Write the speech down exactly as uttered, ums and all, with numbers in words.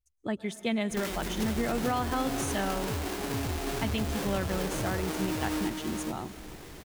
like your skin is a reflection of your overall health, so I think people are really starting to make that connection as well.